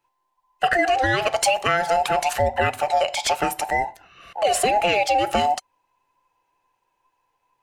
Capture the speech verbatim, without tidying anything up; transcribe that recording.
Occurred live at the two thousand twenty-four Bradford Literature Festival. This engaging event